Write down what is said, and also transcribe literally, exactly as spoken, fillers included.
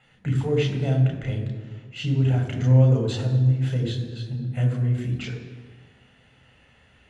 Before she began to paint, she would have to draw those heavenly faces in every feature.